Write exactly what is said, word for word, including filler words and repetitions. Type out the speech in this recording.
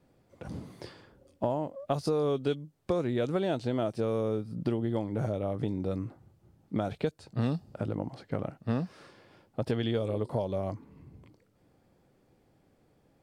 Ja, alltså det började väl egentligen med att jag drog igång det här Vinden-märket. Mm. Eller vad man ska kalla det. Mm. Att jag ville göra lokala